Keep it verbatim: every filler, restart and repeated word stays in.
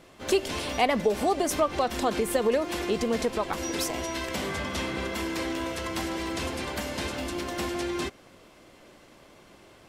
ঠিক এনে বহু বিস্ফোরক তথ্য দিছে বলেও ইতিমধ্যে প্রকাশ কৰিছে